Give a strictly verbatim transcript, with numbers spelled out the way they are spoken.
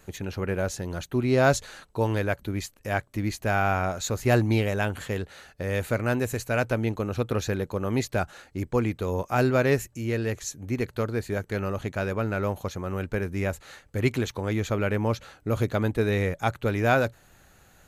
Comisiones Obreras en Asturias, con el activista, activista social Miguel Ángel eh, Fernández. Estará también con nosotros el economista Hipólito Álvarez y el exdirector de Ciudad Tecnológica de Valnalón, José Manuel Pérez Díaz Pericles. Con ellos hablaremos, lógicamente, de actualidad.